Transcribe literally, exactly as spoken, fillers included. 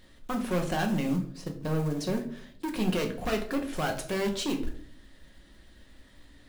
"On Fourth Avenue," said Bill Windsor, "you can get quite good flats very cheap."